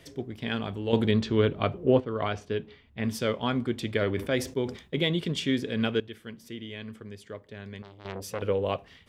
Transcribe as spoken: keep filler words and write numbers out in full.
Facebook account, I've logged into it, I've authorized it, and so I'm good to go with Facebook. Again, you can choose another different C D N from this drop-down menu and set it all up.